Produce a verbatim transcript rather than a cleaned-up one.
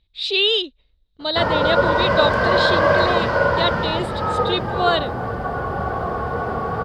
शी! मला देण्यापूर्वी डॉक्टर शिंकले त्या टेस्ट स्ट्रिपवर.